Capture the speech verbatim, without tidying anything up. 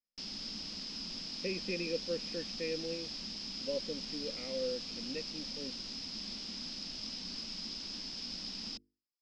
Hey San Diego First Church family, welcome to our Connecting Points